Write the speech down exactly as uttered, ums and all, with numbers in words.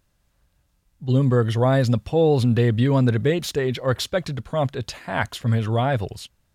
Bloomberg's rise in the polls and debut on the debate stage are expected to prompt attacks from his rivals.